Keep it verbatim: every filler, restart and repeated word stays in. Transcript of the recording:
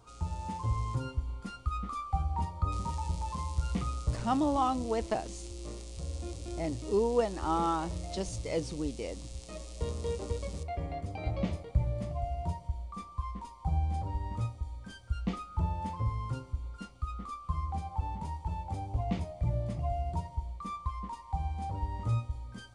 Come along with us and ooh and ah just as we did.